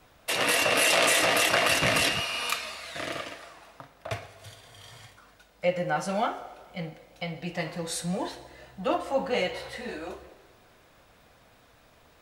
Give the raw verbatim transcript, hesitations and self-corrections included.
Add another one and, and beat until smooth. Don't forget to